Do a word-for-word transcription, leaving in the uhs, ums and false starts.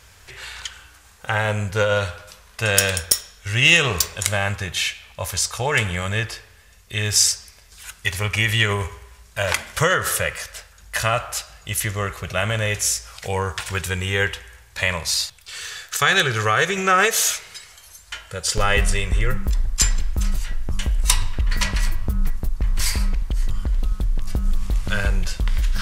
And uh, the real advantage of a scoring unit is it will give you a perfect cut if you work with laminates or with veneered panels. Finally, the riving knife that slides in here. And